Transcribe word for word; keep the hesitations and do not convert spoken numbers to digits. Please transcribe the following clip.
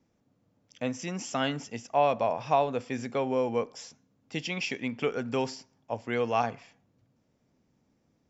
and since science is all about how the physical world works teaching should include a dose of real life